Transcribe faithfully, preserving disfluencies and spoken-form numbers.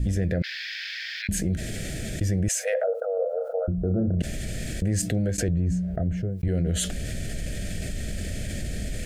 isn't a in using this these two messages I'm showing you on the screen.